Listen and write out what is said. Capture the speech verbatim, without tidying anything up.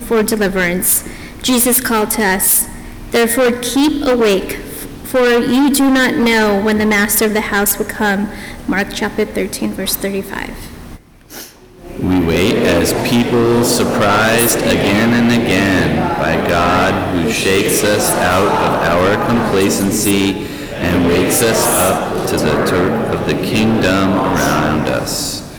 for deliverance. Jesus called to us, "Therefore keep awake, for you do not know when the master of the house will come." Mark chapter thirteen, verse thirty-five. We wait as people surprised again and again by God, who shakes us out of our complacency and wakes us up to the work of the kingdom around us.